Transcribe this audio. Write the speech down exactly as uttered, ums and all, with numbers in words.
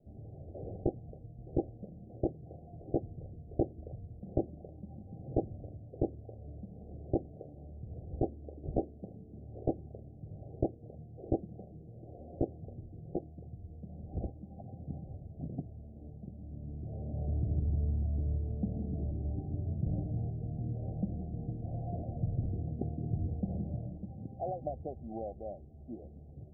I like my turkey well done. Yeah.